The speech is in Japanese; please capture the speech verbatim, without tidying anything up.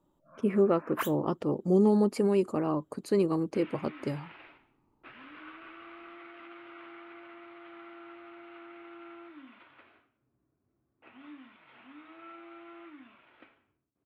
寄付額と、あと物持ちもいいから、靴にガムテープ貼ってや。